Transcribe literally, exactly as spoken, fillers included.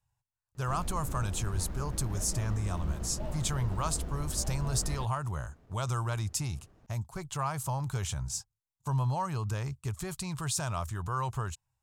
Their outdoor furniture is built to withstand the elements, featuring rust-proof stainless steel hardware, weather-ready teak, and quick-dry foam cushions. For Memorial Day, get fifteen percent off your Burrow purchase.